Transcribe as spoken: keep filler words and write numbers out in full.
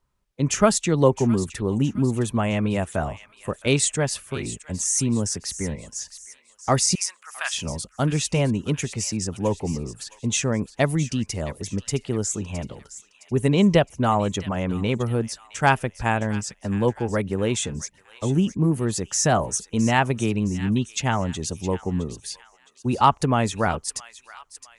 Entrust your local move to Elite Movers Miami F L for a stress-free and seamless experience. Our seasoned professionals understand the intricacies of local moves, ensuring every detail is meticulously handled. With an in-depth knowledge of Miami neighborhoods, traffic patterns, and local regulations, Elite Movers excels in navigating the unique challenges of local moves. We optimize routes to